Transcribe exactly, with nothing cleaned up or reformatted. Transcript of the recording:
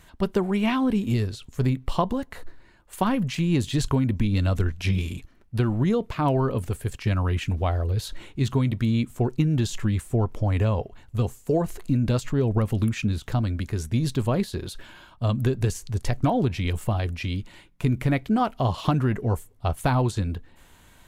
But the reality is, for the public, five G is just going to be another G. The real power of the fifth generation wireless is going to be for Industry four point oh. The fourth industrial revolution is coming because these devices, um, the, this, the technology of five G can connect not a hundred or a thousand